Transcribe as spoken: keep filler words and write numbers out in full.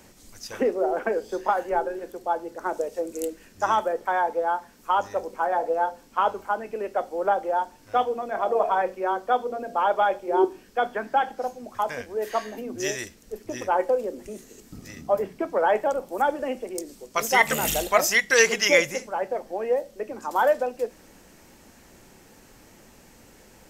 Sofa जी आ रही है, sofa जी कहाँ बैठेंगे, कहाँ बैठाया गया, हाथ कब उठाया गया, हाथ उठाने के लिए कब बोला गया, कब उन्होंने हेलो हाय किया, कब उन्होंने बाय बाय किया, कब जनता की तरफ मुखातिब हुए, कब नहीं हुए, स्क्रिप्ट राइटर ये नहीं थे और स्क्रिप्ट राइटर होना भी नहीं चाहिए इनको। पर सीट, पर सीट तो एक ही दी गई थी। राइटर हो ये, लेकिन हमारे दल के